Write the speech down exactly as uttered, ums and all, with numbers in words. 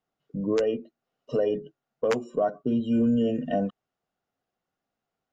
Greig played both rugby union and